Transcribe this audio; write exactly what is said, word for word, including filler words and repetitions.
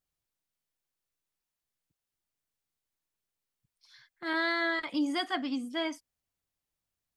Ha, izle tabii izle.